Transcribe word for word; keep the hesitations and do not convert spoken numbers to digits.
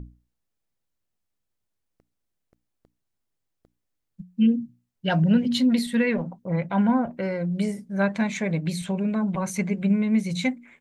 Hı. Ya bunun için bir süre yok. Ee, ama e, biz zaten şöyle bir sorundan bahsedebilmemiz için